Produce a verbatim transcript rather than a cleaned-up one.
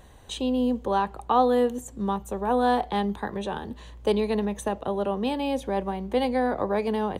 black olives, mozzarella, and Parmesan. Then you're going to mix up a little mayonnaise, red wine vinegar, oregano,